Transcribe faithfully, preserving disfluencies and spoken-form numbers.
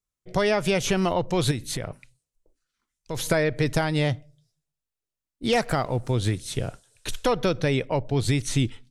pojawia się opozycja. Powstaje pytanie, jaka opozycja? Kto do tej opozycji